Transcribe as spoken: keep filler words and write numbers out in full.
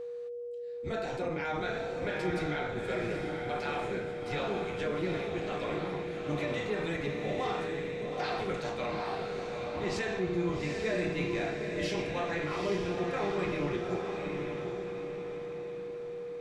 ما تهضر مع ما ما تويتي مع الكفار ما تعرف ديالوغ الجويه ما يحبش تهضر معاه لو كان جيتي فريدي بومات تعرف كيفاش تهضر معاه لسان يديروا دي كاري دي كار يشوف باطي مع الله يضربوا كاع هما يديروا لك